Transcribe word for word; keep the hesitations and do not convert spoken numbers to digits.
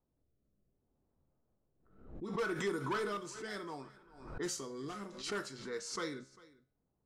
We better get a great understanding on it. It's a lot of churches that say